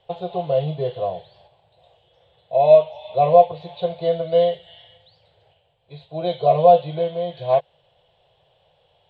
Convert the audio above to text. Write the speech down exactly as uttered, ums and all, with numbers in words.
से तो मैं ही देख रहा हूँ। और गढ़वा प्रशिक्षण केंद्र ने इस पूरे गढ़वा जिले में झाड़